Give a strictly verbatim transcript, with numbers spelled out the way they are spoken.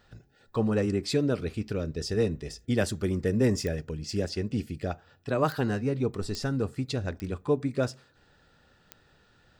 como la Dirección del Registro de Antecedentes y la Superintendencia de Policía Científica, trabajan a diario procesando fichas dactiloscópicas